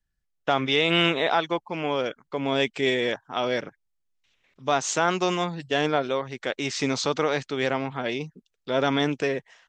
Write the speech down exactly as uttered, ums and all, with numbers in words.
También eh, algo como de, como de que, a ver, basándonos ya en la lógica, y si nosotros estuviéramos ahí, claramente.